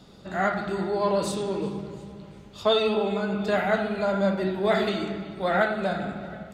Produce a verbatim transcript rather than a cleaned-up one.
عبده ورسوله خير من تعلم بالوحي وعلم